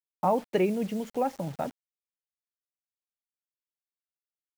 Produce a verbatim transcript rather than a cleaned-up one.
ao treino de musculação, sabe?